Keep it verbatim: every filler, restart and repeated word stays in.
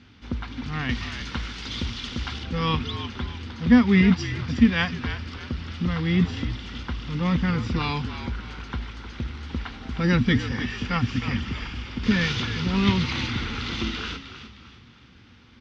Alright. So, I've got weeds. I see that. See my weeds. I'm going kind of slow. So I gotta fix that. Stop the camera. Okay, a little